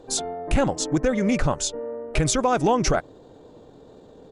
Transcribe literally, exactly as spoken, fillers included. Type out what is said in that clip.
Camels, with their unique humps, can survive long treks.